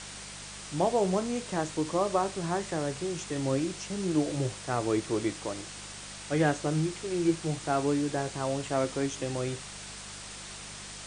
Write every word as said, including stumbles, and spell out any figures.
ما به عنوان یک کسب و کار باید تو هر شبکه اجتماعی چه نوع محتوایی تولید کنیم؟ آیا اصلا میتونیم یک محتوایی رو در تمام شبکه‌های اجتماعی